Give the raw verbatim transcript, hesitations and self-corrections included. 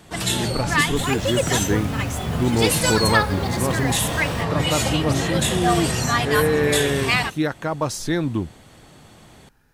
E para se proteger também do nosso coronavírus. Nós vamos tratar de um assunto é, que acaba sendo